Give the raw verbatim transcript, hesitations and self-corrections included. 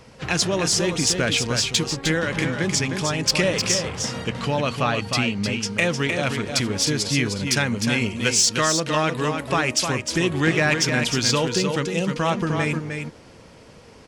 as well as safety specialists to prepare a convincing client's case. The qualified team makes every effort to assist you in a time of need. The Scarlet Law Group fights for big rig accidents resulting from improper maintenance.